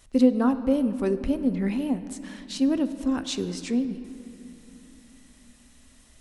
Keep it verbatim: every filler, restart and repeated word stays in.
If it had not been for the pin in her hands, she would have thought she was dreaming.